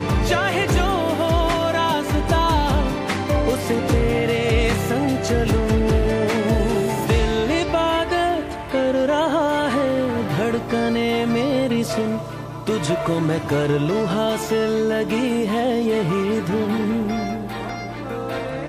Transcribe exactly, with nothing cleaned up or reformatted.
चाहे जो हो रास्ता उसे तेरे संग चलूं। दिल इबादत कर रहा है, धड़कने मेरी सुन, तुझको मैं कर लूं हासिल, लगी है यही धुन।